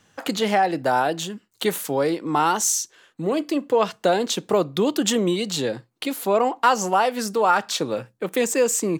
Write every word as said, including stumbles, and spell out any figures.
de realidade que foi, mas muito importante produto de mídia que foram as lives do Átila. Eu pensei assim,